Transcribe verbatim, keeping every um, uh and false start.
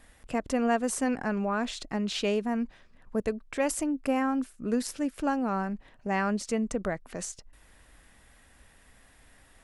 Captain Levison, unwashed, unshaven, with a dressing gown loosely flung on, lounged into breakfast.